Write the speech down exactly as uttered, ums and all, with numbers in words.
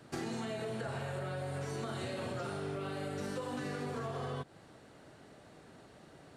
ไม่ต้องได้อะไรไม่ต้องรักใครก็ไม่ต้องรอ